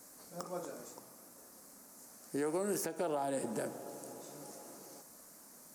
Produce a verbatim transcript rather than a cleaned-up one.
الرجعي يقولون استقر عليه الدم.